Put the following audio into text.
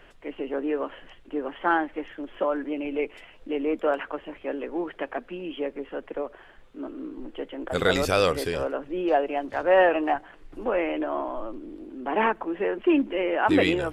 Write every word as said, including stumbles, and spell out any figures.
qué sé yo, Diego, Diego Sanz, que es un sol, viene y le, le lee todas las cosas que a él le gusta, Capilla, que es otro muchacho encantador, el realizador, sí, todos los días, Adrián Taberna, bueno, Baracus, en fin, eh, han Divino. venido